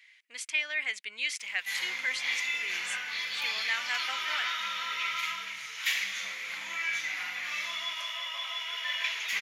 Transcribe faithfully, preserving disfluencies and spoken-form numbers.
Miss Taylor has been used to have two persons to please. She will now have but one.